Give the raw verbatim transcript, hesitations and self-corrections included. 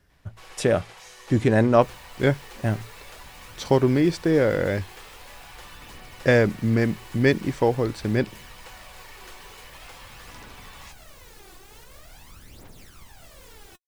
til at bygge hinanden op. Ja. ja. Tror du mest, det er, er med mænd i forhold til mænd?